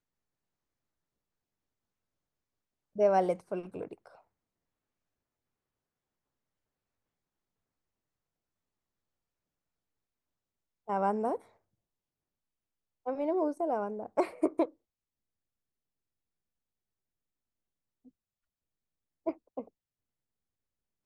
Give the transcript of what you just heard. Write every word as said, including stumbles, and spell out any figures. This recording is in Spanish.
De ballet folclórico. ¿La banda? A mí no me gusta la banda.